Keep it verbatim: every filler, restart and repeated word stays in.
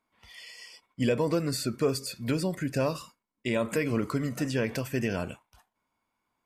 Il abandonne ce poste deux ans plus tard et intègre le comité directeur fédéral.